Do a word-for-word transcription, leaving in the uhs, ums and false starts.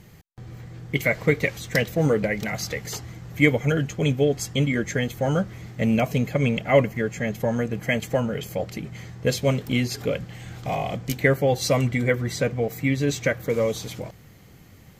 H V A C Quick Tips, Transformer Diagnostics. If you have one hundred twenty volts into your transformer and nothing coming out of your transformer, the transformer is faulty. This one is good. Uh, be careful, some do have resettable fuses. Check for those as well.